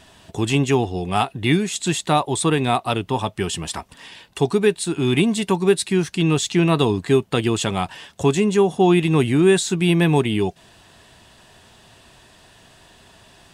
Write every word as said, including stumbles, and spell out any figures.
個人情報が流出した恐れがあると発表しました。特別臨時特別給付金の支給などを請け負った業者が個人情報入りの ユーエスビー メモリーを